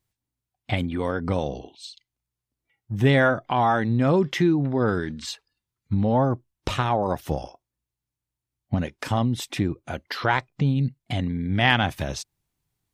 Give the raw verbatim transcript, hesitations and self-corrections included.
and your goals. There are no two words more powerful when it comes to attracting and manifesting